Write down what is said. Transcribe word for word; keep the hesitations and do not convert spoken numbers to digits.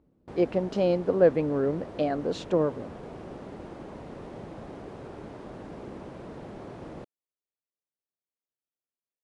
It contained the living room and the storeroom.